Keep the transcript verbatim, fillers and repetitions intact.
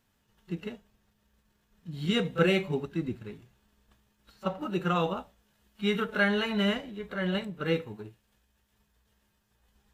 ठीक है, ये ब्रेक होती दिख रही है, सबको दिख रहा होगा कि ये जो ट्रेंड लाइन है ये ट्रेंड लाइन ब्रेक हो गई।